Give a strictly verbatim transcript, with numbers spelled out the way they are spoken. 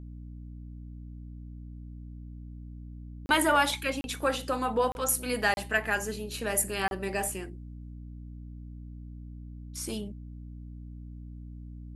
Mas eu acho que a gente cogitou uma boa possibilidade para caso a gente tivesse ganhado a Mega Sena. Sim.